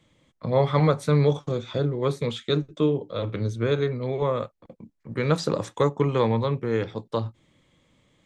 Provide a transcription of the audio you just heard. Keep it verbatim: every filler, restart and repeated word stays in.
هو محمد سامي مخرج حلو، بس مشكلته آه، بالنسبة لي إن هو بنفس الأفكار كل رمضان بيحطها.